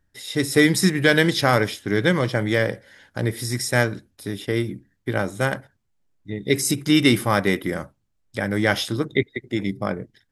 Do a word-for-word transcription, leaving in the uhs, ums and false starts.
Şey, sevimsiz bir dönemi çağrıştırıyor değil mi hocam? Ya hani fiziksel şey biraz da e, eksikliği de ifade ediyor. Yani o yaşlılık eksikliği de ifade ediyor.